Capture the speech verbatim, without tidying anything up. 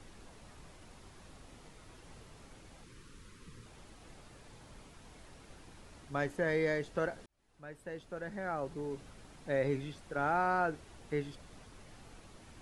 Mas isso aí é a história. Mas isso é a história real do. É registrado. Regis-